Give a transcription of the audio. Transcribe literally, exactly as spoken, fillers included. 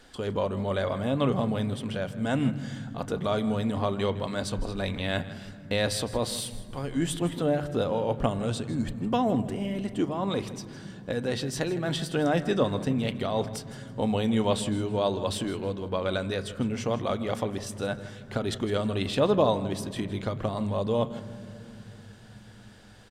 tror jeg bare du må leve med når du har Mourinho som sjef, men at et lag Mourinho har jobbet med såpass lenge er såpass bare ustrukturerte og, og planløse uten ballen, det er litt uvanlig. Det er ikke selv i Manchester United da, når ting gikk galt, og Mourinho var sur, og alle var sure, og det var bare elendighet, så kunne du se at laget i hvert fall visste hva de skulle gjøre når de ikke hadde ballen, de visste tydelig hva planen var da.